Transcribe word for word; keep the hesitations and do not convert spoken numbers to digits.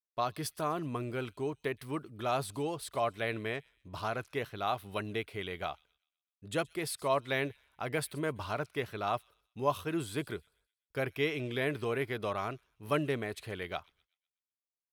پاکستان منگل کو ٹیٹووڈ، Glasgow, Scott land میں بھارت کے خلاف ون ڈے کھیلے گا جبکہ اسکاٹ لینڈ اگست میں بھارت کے خلاف مؤخر الذکر کر کے انگلینڈ دورے کے دوران ون ڈے میچ کھیلے گا۔